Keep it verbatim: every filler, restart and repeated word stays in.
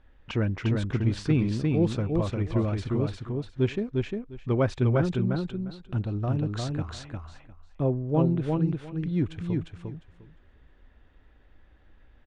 entrance could be seen, seen also partly through icicles, the ship, the ship, the western, the western mountains, mountains, and a lilac, and a lilac sky. sky. A wonderfully, a wonderfully beautiful, beautiful